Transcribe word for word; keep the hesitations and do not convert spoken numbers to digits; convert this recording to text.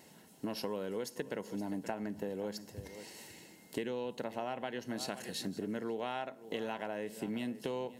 no solo del oeste, pero fundamentalmente del oeste. Quiero trasladar varios mensajes. En primer lugar, el agradecimiento